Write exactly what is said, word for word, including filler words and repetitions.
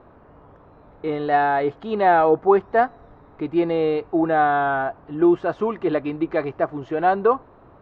en la esquina opuesta, que tiene una luz azul, que es la que indica que está funcionando.